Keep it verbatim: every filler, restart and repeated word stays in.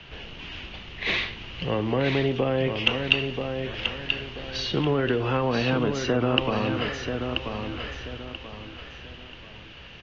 On my mini bike, on my mini bike, similar to how I have it set up on, set up on.